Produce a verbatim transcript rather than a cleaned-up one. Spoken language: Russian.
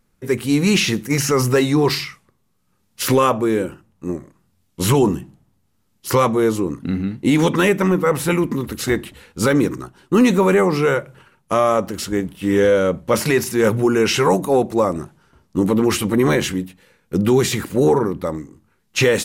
такие вещи ты создаешь слабые ну, зоны. Слабые зоны. Угу. И вот на этом это абсолютно, так сказать, заметно. Ну, не говоря уже о, так сказать, последствиях более широкого плана. Ну, потому что, понимаешь, ведь до сих пор там часть